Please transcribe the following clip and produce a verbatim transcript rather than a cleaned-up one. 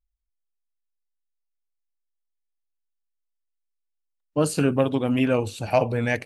مصر برضو جميلة، والصحاب هناك